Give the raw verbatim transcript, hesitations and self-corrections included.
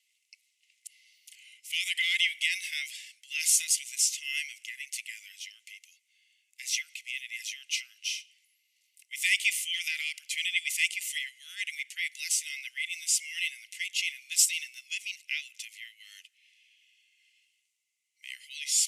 Father God, you again have blessed us with this time of getting together as your people, as your community, as your church. We thank you for that opportunity. We thank you for your word, and we pray a blessing on the reading this morning and the preaching and listening and the living out of your word. May your Holy Spirit